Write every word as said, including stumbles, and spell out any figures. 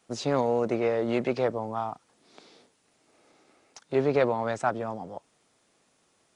သချင်းကိုတကယ်ရွေးပြခဲ့ပုံကရွေးပြခဲ့ပုံကပဲစပြောမှာပေါ့